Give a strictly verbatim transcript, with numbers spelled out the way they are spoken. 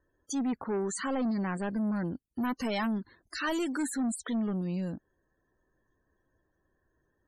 टिभिखौ सालायनो नाजादोंमोन नाथाय आं खालि गोसोम स्क्रिनल' नुयो